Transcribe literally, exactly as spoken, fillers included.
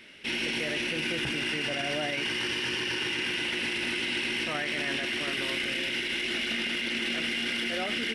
to get a consistency that I like. So I can end up going over it. It also